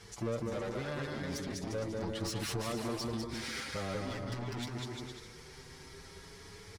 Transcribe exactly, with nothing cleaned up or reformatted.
Дорогая, естественно, получился флагман.